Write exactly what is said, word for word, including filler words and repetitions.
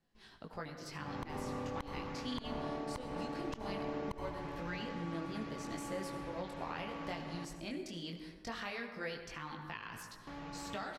according to Talent Nest twenty nineteen. So you can join more than three million businesses worldwide that use Indeed to hire great talent fast. Start